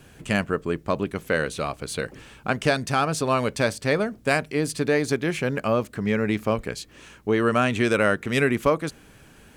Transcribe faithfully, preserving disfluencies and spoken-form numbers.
Camp Ripley Public Affairs Officer. I'm Ken Thomas along with Tess Taylor. That is today's edition of Community Focus. We remind you that our Community Focus